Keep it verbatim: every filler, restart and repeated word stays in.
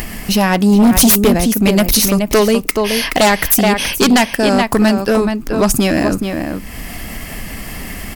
žádný příspěvek, příspěvek mi nepřišlo, mi nepřišlo tolik, tolik reakcí. reakcí. Jednak, jednak koment, koment, vlastně, vlastně